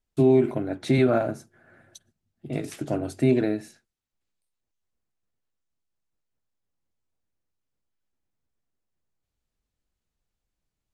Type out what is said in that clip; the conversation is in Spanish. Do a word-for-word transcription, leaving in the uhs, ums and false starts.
Azul, con las Chivas, este, con los Tigres.